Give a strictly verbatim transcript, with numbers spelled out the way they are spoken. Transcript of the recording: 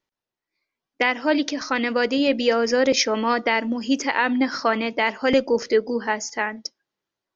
در حالی که خانواده بی‌آزار شما در محیط امن خانه در حال گفت‌وگو هستند.